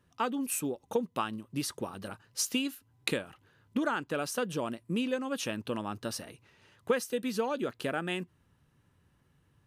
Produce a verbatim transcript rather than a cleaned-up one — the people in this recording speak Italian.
ad un suo compagno di squadra, Steve Kerr, durante la stagione millenovecentonovantasei. Questo episodio ha chiaramente